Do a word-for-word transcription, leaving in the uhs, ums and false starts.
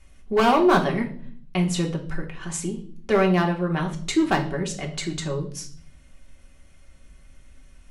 "Well, mother," answered the pert hussy, throwing out of her mouth two vipers and two toads.